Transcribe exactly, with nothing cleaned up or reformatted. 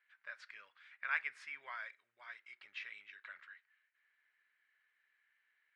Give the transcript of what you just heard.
that skill. And I can see why why it can change your country.